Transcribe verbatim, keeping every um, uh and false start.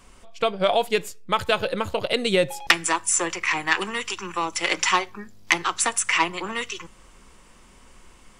stopp, hör auf jetzt. Mach doch, mach doch Ende jetzt. Ein Satz sollte keine unnötigen Worte enthalten. Ein Absatz keine unnötigen...